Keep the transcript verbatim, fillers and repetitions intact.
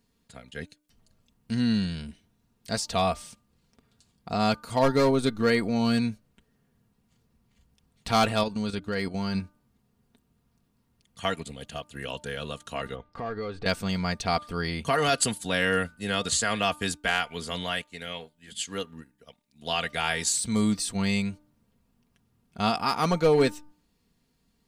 time, Jake? Hmm, that's tough. Uh, Cargo was a great one. Todd Helton was a great one. Cargo's in my top three all day. I love Cargo. Cargo is definitely in my top three. Cargo had some flair. You know, the sound off his bat was unlike, you know, it's real, a lot of guys. Smooth swing. Uh, I, I'm going to go with